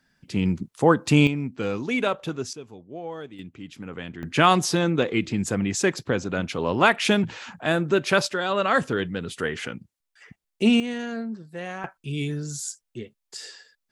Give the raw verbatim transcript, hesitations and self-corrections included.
eighteen fourteen, the lead up to the Civil War, the impeachment of Andrew Johnson, the eighteen seventy-six presidential election, and the Chester Alan Arthur administration. And that is it.